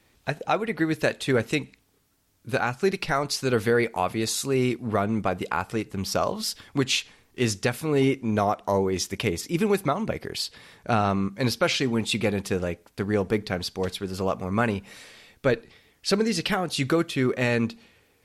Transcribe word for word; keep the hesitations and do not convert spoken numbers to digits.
I, th- I would agree with that too. I think the athlete accounts that are very obviously run by the athlete themselves, which is definitely not always the case, even with mountain bikers. Um, and especially once you get into like the real big time sports where there's a lot more money. But some of these accounts you go to and